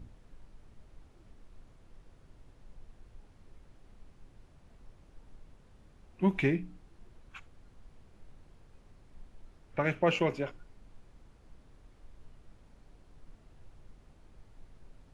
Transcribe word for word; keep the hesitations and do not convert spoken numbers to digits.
Ok. T'arrives pas à choisir.